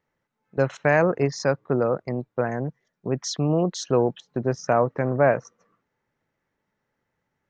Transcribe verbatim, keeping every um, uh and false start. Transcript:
The fell is circular in plan with smooth slopes to the south and west.